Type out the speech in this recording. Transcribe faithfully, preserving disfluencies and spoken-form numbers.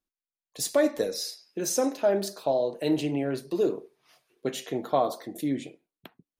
Despite this, it is sometimes called engineer's blue, which can cause confusion.